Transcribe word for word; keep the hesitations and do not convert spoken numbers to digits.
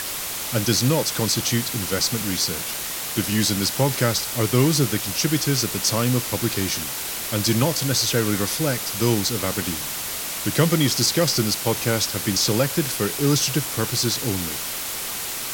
and does not constitute investment research. The views in this podcast are those of the contributors at the time of publication and do not necessarily reflect those of Aberdeen. The companies discussed in this podcast have been selected for illustrative purposes only.